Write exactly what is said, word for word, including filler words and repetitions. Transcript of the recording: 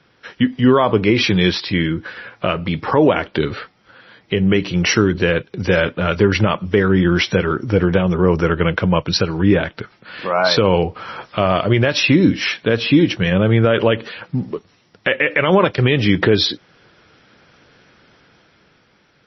You, your obligation is to uh, be proactive in making sure that that uh, there's not barriers that are that are down the road that are going to come up instead of reactive. Right. So, uh, I mean, that's huge. That's huge, man. I mean, that, like, and I want to commend you because